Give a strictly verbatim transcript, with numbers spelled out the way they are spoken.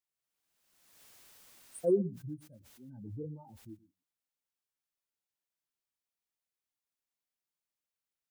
Tsayin Kirista yana da girma a Togo.